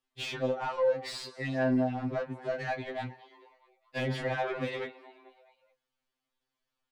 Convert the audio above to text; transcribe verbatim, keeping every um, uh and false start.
Show Alex, and uh, I'm glad to have you again. Thanks for having me.